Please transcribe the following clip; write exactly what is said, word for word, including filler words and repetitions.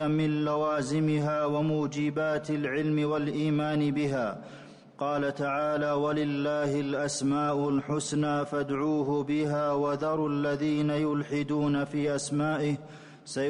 من لوازمها وموجبات العلم والإيمان بها. قال تعالى: ولله الأسماء الحسنى فادعوه بها وذروا الذين يلحدون في أسمائه